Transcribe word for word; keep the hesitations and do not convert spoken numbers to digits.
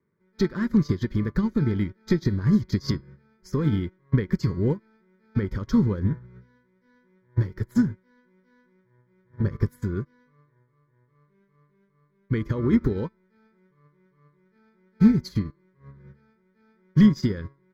这个 iPhone 显示屏的高分辨率真是难以置信，所以每个酒窝，每条皱纹，每个字，每个词，每条围脖，乐曲，历险